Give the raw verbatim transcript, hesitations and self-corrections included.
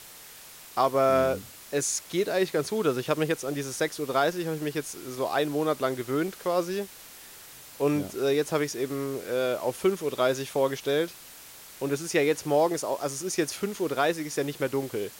Aber mhm. es geht eigentlich ganz gut. Also ich habe mich jetzt an dieses sechs Uhr dreißig, habe ich mich jetzt so einen Monat lang gewöhnt quasi. Und ja. äh, jetzt habe ich es eben äh, auf fünf Uhr dreißig vorgestellt. Und es ist ja jetzt morgens, auch, also es ist jetzt fünf Uhr dreißig, ist ja nicht mehr dunkel.